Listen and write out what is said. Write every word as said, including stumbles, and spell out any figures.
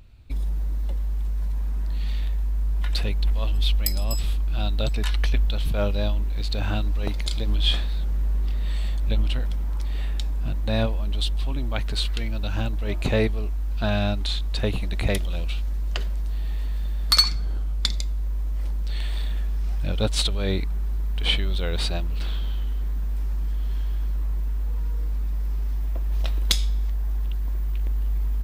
take the bottom spring off, and that little clip that fell down is the handbrake limit limiter. And now I'm just pulling back the spring on the handbrake cable and taking the cable out. Now that's the way the shoes are assembled.